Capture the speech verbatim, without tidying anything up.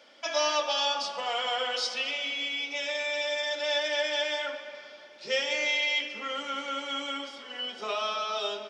The bombs bursting in air, gave proof through the